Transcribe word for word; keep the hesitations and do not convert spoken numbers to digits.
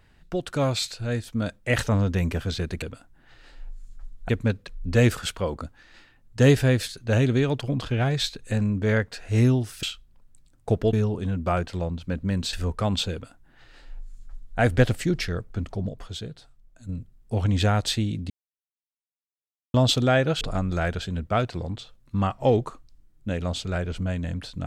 podcast heeft me echt aan het denken gezet. Ik heb, ik heb met Dave gesproken. Dave heeft de hele wereld rondgereisd en werkt heel veel in het buitenland met mensen die veel kansen hebben. Hij heeft better future punt com opgezet. Een organisatie die Nederlandse leiders aan leiders in het buitenland, maar ook Nederlandse leiders meeneemt naar